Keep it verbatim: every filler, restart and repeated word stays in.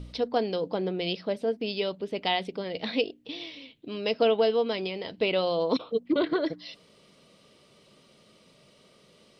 hecho, cuando, cuando me dijo eso, sí, yo puse cara así como de, ay, mejor vuelvo mañana, pero